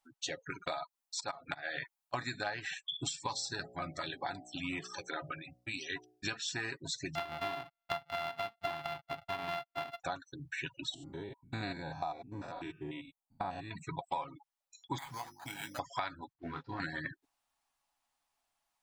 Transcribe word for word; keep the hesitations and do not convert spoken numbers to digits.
chapter का सामना है और ये दाइश उस वक्त से अफगान तालिबान के लिए खतरा बनी हुई है जब से उसके के बकौल उस वक्त की अफगान हुकूमतों ने